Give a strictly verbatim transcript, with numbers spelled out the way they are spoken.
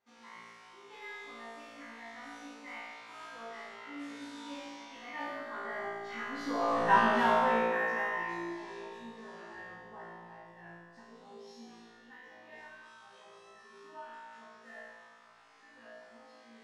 然后要为大家来播出这我们的古晚女孩子的这部戏。那今天呢，我们希望我们的这个东西。